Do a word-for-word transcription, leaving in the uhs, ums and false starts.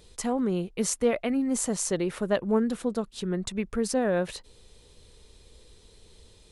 Tell me, is there any necessity for that wonderful document to be preserved?